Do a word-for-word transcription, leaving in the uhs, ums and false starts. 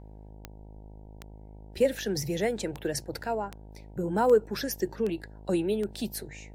Pierwszym zwierzęciem, które spotkała, był mały puszysty królik o imieniu Kicuś.